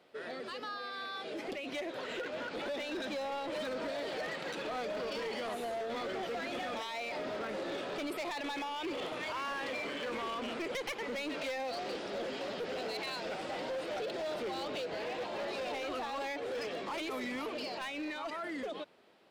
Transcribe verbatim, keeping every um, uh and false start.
Bye, Mom. Thank you. Thank you. Okay. All right, cool. There you go. You're welcome. Hi. Can you say hi to my mom? Hi, your mom. Thank you. I have people wallpaper. Hey, Tyler. I know you. I know. How are you?